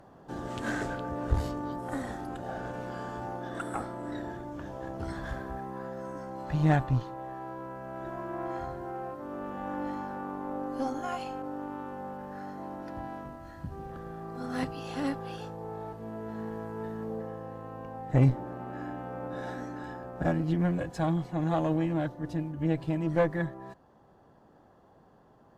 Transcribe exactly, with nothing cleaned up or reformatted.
พี่ญาติWill I? Will I be happy? Hey, how did you remember that time on Halloween when I pretended to be a candy beggar?